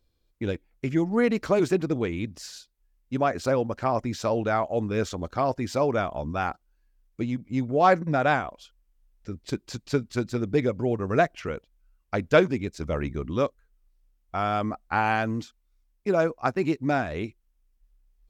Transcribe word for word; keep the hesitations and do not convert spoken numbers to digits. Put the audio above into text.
You know, if you're really close into the weeds, you might say, oh, McCarthy sold out on this or McCarthy sold out on that. But you, you widen that out to, to, to, to, to the bigger, broader electorate. I don't think it's a very good look. Um, and, you know, I think it may